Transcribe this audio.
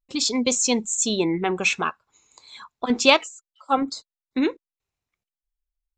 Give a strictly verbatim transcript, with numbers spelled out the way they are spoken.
wirklich ein bisschen ziehen mit dem Geschmack. Und jetzt kommt, hm?